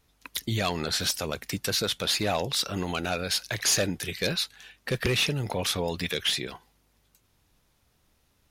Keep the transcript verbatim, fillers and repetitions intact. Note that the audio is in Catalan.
Hi ha unes estalactites especials, anomenades excèntriques, que creixen en qualsevol direcció.